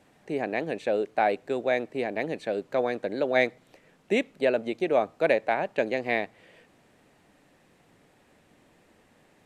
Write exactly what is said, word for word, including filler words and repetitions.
thi hành án hình sự tại Cơ quan thi hành án hình sự Công an tỉnh Long An. Tiếp và làm việc với đoàn có Đại tá Trần Văn Hà,